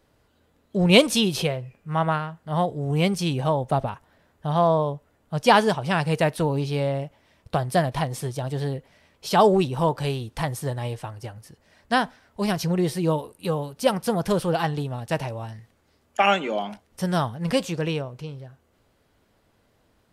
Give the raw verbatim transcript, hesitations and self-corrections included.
五年级以前妈妈，然后五年级以后爸爸，然后呃假日好像还可以再做一些短暂的探视，这样就是小五以后可以探视的那一方这样子。那我想请问律师，有有这样这么特殊的案例吗？在台湾？当然有啊，真的哦，你可以举个例哦，听一下。